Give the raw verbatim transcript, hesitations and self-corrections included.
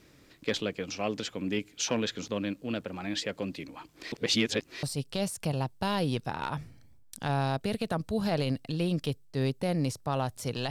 que és la que nosaltres, com dic, són les que ens donen una permanència contínua. Tosi keskellä päivää. Birgitan puhelin linkittyi Tennispalatsille